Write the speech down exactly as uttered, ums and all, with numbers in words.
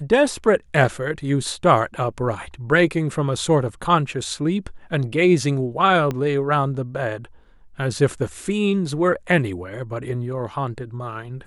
desperate effort you start upright, breaking from a sort of conscious sleep and gazing wildly round the bed, as if the fiends were anywhere but in your haunted mind.